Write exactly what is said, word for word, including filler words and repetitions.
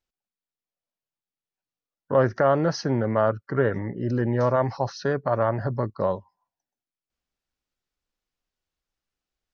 Roedd gan y sinema'r grym i lunio'r amhosib a'r annhebygol.